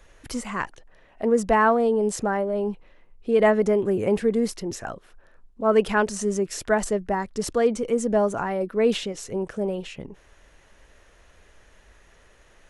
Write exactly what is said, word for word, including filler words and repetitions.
his hat and was bowing and smiling. He had evidently introduced himself, while the Countess's expressive back displayed to Isabel's eye a gracious inclination.